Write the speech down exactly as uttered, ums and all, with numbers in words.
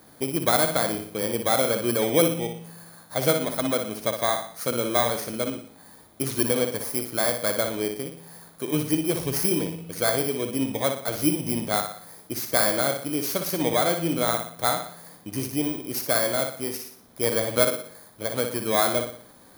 क्योंकि बारह तारीख को यानी बारह रबीउल अव्वल को हज़रत मोहम्मद मुस्तफ़ा सल्लल्लाहु अलैहि वसल्लम इस दुनिया में तशरीफ़ लाए, पैदा हुए थे। तो उस दिन की खुशी में ज़ाहिर वो दिन बहुत अजीम दिन था, इस कायनात के लिए सबसे मुबारक दिन रहा था, जिस दिन इस कायनात के, के रहबर रहमत दो आलम